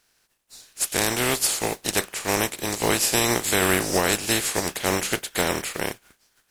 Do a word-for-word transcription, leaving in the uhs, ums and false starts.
Standards for electronic invoicing vary widely from country to country.